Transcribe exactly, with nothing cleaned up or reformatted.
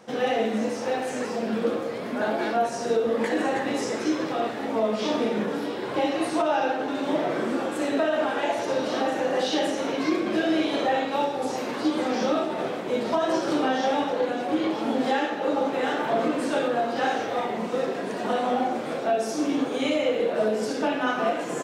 Les experts saison deux, on va se consacrer ce titre pour Chambéry. Quel que soit le nom, c'est le palmarès qui reste attaché à cette équipe, deux médailles d'or consécutives en jeu et trois titres majeurs olympiques, mondiaux, européens en une seule Olympiade. On peut vraiment euh, souligner euh, ce palmarès.